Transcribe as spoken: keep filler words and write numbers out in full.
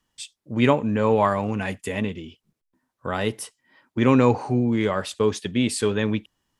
we don't know our own identity, right? We don't know who we are supposed to be. So then we